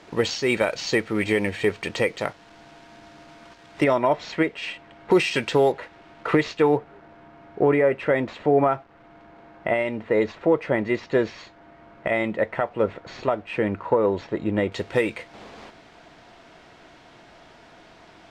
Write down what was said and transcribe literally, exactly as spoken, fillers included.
receiver super regenerative detector. The on-off switch, push to talk, crystal, audio transformer, and there's four transistors and a couple of slug tune coils that you need to peak.